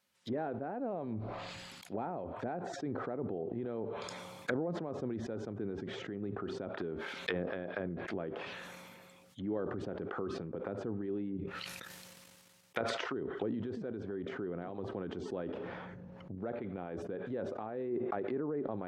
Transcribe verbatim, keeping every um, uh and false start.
Yeah, that, um, wow, that's incredible. You know, every once in a while somebody says something that's extremely perceptive and, and, and like, you are a perceptive person, but that's a really, that's true. What you just said is very true. And I almost want to just like recognize that, yes, I, I iterate on my